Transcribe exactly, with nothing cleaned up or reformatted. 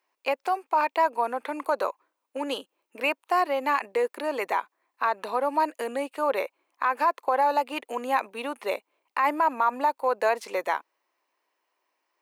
ᱮᱛᱚᱢ ᱯᱟᱦᱴᱟ ᱜᱚᱱᱚᱴᱷᱚᱱ ᱠᱚᱫᱚ ᱩᱱᱤ ᱜᱨᱮᱯᱛᱟᱨ ᱨᱮᱱᱟᱜ ᱰᱟᱠᱨᱟ ᱞᱮᱫᱟ ᱟᱨ ᱫᱷᱚᱨᱚᱢᱟᱱ ᱟᱹᱱᱟᱹᱭᱠᱟᱹᱣ ᱨᱮ ᱟᱜᱷᱟᱛ ᱠᱚᱨᱟᱣ ᱞᱟᱹᱜᱤᱫ ᱩᱱᱤᱭᱟᱜ ᱵᱤᱨᱩᱫᱽ ᱨᱮ ᱟᱭᱢᱟ ᱢᱟᱢᱞᱟ ᱠᱚ ᱫᱚᱨᱡ ᱞᱮᱫᱟ ᱾